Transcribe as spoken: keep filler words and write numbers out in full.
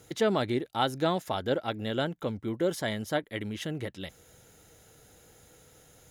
तेच्या मागीर Ajgaon father आग्नेलांत computer सायन्साक admission घेतलें.